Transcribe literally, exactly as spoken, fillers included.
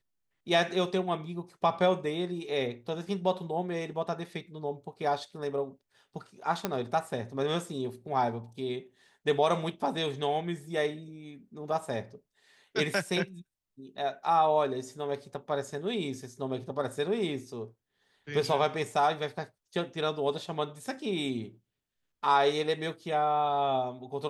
E a- eu tenho um amigo que o papel dele é, toda vez que a gente bota o nome, ele bota defeito no nome porque acha que lembra. um- Porque, acha não, ele tá certo. Mas mesmo assim, eu fico com raiva, porque demora muito fazer os nomes e aí não dá certo. Ele sempre diz assim, é, ah, olha, esse nome aqui tá parecendo isso, esse nome aqui tá parecendo isso. O pessoal Entendi. vai pensar e vai ficar ti- tirando onda chamando disso aqui. Aí ele é meio que a, o